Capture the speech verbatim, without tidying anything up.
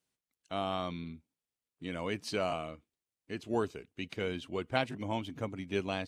um, you know, it's uh, it's worth it because what Patrick Mahomes and company did last